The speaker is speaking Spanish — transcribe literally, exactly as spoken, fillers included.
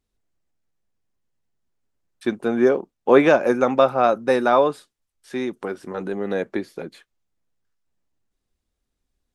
¿Sí entendió? Oiga, es la embajada de Laos. Sí, pues mándeme una de pistacho.